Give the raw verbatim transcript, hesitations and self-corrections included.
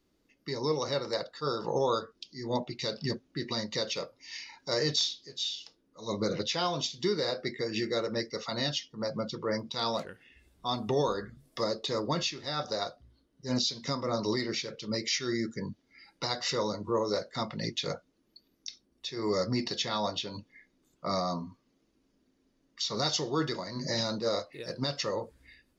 be a little ahead of that curve, or you won't be you'll be playing catch up. Uh, it's it's a little bit of a challenge to do that because you've got to make the financial commitment to bring talent sure. on board. But uh, once you have that, then it's incumbent on the leadership to make sure you can backfill and grow that company to to uh, meet the challenge. And um, so that's what we're doing. And uh, yeah. at Metro,